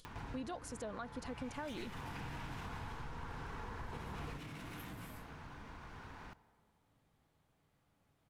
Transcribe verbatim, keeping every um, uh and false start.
Well, your doctors don't like it, I can tell you.